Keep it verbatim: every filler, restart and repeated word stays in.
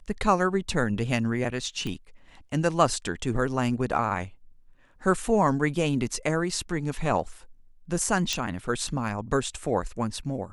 The color returned to Henrietta's cheek, and the luster to her languid eye. Her form regained its airy spring of health. The sunshine of her smile burst forth once more.